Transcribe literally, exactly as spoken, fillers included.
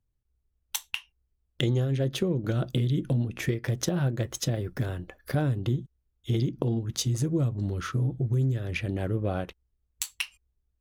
Enyanja Kyoga eri omu kicweka ky'ahagati kya Uganda kandi eri omu bukiizi bwa bumosho bw'enyanja Nalubaale.